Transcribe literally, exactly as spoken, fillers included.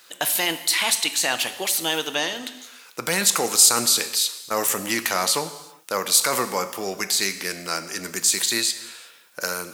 A fantastic soundtrack. What's the name of the band? The band's called The Sunsets. They were from Newcastle. They were discovered by Paul Witzig in, um, in the mid-sixties. Uh,